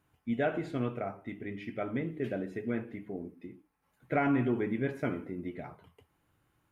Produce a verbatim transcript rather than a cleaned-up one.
I dati sono tratti principalmente dalle seguenti fonti, tranne dove diversamente indicato.